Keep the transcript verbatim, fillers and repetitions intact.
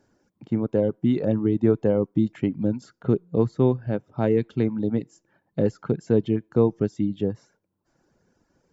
Chemotherapy and radiotherapy treatments could also have higher claim limits, as could surgical procedures.